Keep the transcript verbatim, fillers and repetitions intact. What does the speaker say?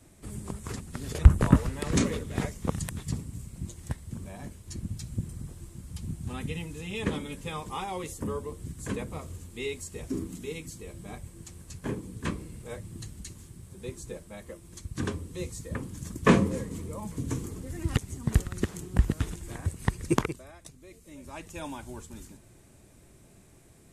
I'm just going to follow him out of the trailer. Back. Back. When I get him to the end, I'm going to tell, I always verbal, step up. Big step. Big step. Back. Back. The big step. Back up. Big step. There you go. You're going to have to tell me what you can move. Back. Back. The big things I tell my horse when he's going to.